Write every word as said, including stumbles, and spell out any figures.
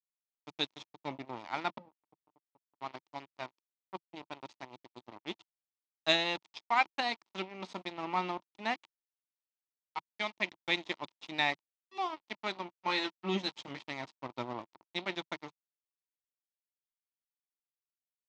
Tutaj coś pokombinuję, ale na pewno content, po prostu nie będę w stanie tego zrobić. E, w czwartek zrobimy sobie normalny odcinek, a w piątek będzie odcinek, no nie powiem, moje luźne przemyślenia z Core Developer. Nie będzie tak, że